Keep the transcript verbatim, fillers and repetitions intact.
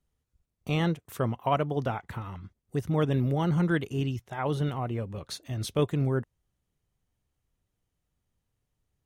And from audible dot com, with more than one hundred eighty thousand audiobooks and spoken word.